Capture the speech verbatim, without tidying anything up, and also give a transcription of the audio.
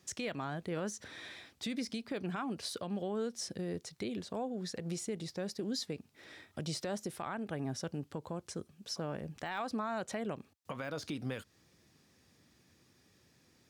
sker meget. Det er også typisk i Københavnsområdet, øh, til dels Aarhus, at vi ser de største udsving og de største forandringer sådan på kort tid. Så øh, der er også meget at tale om. Og hvad er der sket med